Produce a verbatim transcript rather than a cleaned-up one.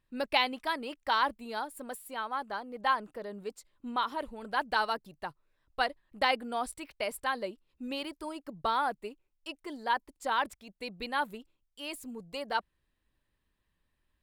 ਮਕੈਨਿਕਾਂ ਨੇ ਕਾਰ ਦੀਆਂ ਸਮੱਸਿਆਵਾਂ ਦਾ ਨਿਦਾਨ ਕਰਨ ਵਿੱਚ ਮਾਹਰ ਹੋਣ ਦਾ ਦਾਅਵਾ ਕੀਤਾ ਪਰ ਡਾਇਗਨੌਸਟਿਕ ਟੈਸਟਾਂ ਲਈ ਮੇਰੇ ਤੋਂ ਇੱਕ ਬਾਂਹ ਅਤੇ ਇੱਕ ਲੱਤ ਚਾਰਜ ਕੀਤੇ ਬਿਨਾਂ ਵੀ ਇਸ ਮੁੱਦੇ ਦਾ